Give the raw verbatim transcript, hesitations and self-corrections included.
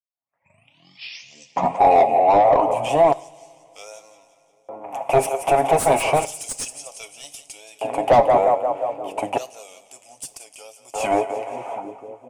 Oh, D J, qu'est-ce que sont les choses qui te stimulent dans ta vie, qui te, qui te gardent, qui te gardent debout, qui te gardent motivé?